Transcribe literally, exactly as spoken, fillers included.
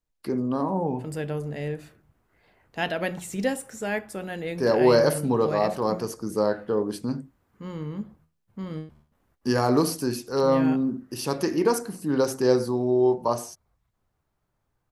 Genau. von zweitausendelf. Da hat aber nicht sie das gesagt, sondern Der irgendein O R F-Moderator hat O R F-Kom. das gesagt, glaube ich, ne? Hm. Hm. Ja, lustig. Ja. Ähm, ich hatte eh das Gefühl, dass der so was